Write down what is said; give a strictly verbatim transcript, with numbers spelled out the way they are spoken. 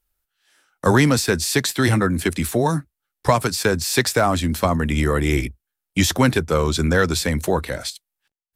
Arima said six thousand three hundred fifty-four, Prophet said six thousand five hundred eighty-eight. You squint at those and they're the same forecast.